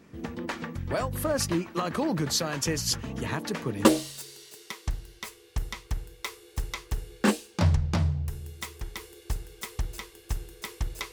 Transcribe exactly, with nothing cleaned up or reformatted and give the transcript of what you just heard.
Well, firstly, like all good scientists, you have to put in...